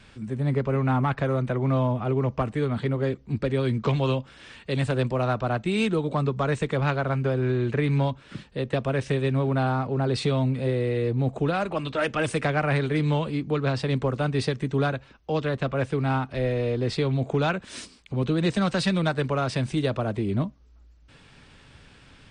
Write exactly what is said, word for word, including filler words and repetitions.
Te tienen que poner una máscara durante algunos algunos partidos, imagino que un periodo incómodo en esta temporada para ti. Luego, cuando parece que vas agarrando el ritmo, eh, te aparece de nuevo una, una lesión eh, muscular. Cuando otra vez parece que agarras el ritmo y vuelves a ser importante y ser titular, otra vez te aparece una eh, lesión muscular. Como tú bien dices, no está siendo una temporada sencilla para ti, ¿no?